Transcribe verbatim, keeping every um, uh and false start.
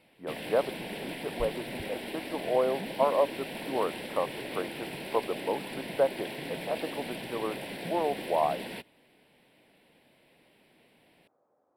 Youngevity Ancient Legacy essential oils are of the purest concentration from the most respected and ethical distillers worldwide.